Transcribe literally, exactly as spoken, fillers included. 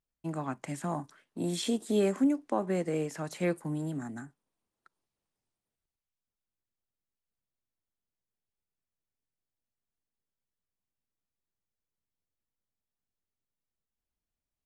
인 것 같아서 이 시기에 훈육법에 대해서 제일 고민이 많아.